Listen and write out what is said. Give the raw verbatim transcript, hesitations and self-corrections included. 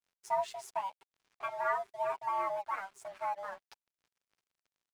So she spake, and Ralph yet lay on the grass and heard not.